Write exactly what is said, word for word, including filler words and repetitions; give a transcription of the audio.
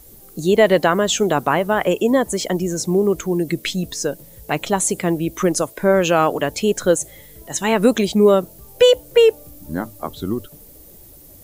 Jeder, der damals schon dabei war, erinnert sich an dieses monotone Gepiepse. Bei Klassikern wie Prince of Persia oder Tetris, das war ja wirklich nur Piep, Piep. Ja, absolut.